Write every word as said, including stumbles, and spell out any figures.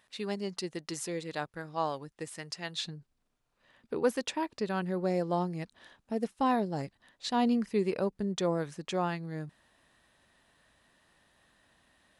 She went into the deserted upper hall with this intention, but was attracted on her way along it by the firelight shining through the open door of the drawing-room.